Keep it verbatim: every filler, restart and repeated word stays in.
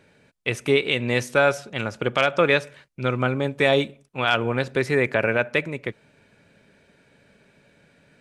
Es que en estas, en las preparatorias, normalmente hay alguna especie de carrera técnica